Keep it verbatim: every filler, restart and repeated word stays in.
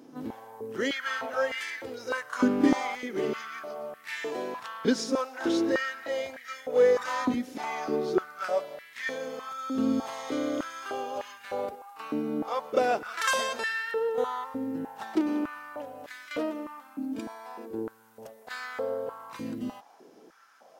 dreaming dreams that could be real, misunderstanding the way that he feels about you, about you.